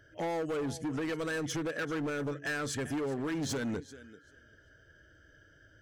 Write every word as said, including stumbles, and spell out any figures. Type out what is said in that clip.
Always do they give an answer to every man that asketh you a reason.